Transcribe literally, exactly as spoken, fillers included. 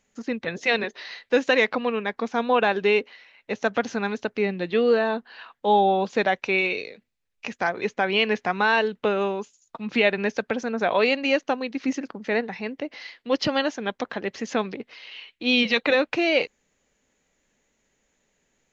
sus intenciones. Entonces estaría como en una cosa moral de esta persona me está pidiendo ayuda o será que, que está, está bien, está mal, puedo s- confiar en esta persona. O sea, hoy en día está muy difícil confiar en la gente, mucho menos en apocalipsis zombie. Y yo creo que